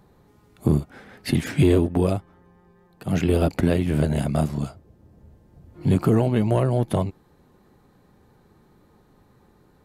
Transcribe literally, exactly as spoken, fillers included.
Ou s'il fuyait au bois, quand je les rappelais, il venait à ma voix. Les colombes et moi longtemps